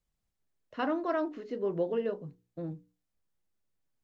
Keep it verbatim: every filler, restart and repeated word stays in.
다른 거랑 굳이 뭘 먹으려고. 응.